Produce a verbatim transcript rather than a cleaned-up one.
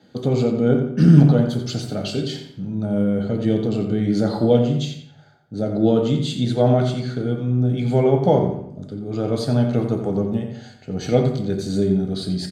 o to, żeby Ukraińców przestraszyć. Chodzi o to, żeby ich zachłodzić, zagłodzić i złamać ich, ich wolę oporu. Dlatego, że Rosja najprawdopodobniej, czy ośrodki decyzyjne rosyjskie,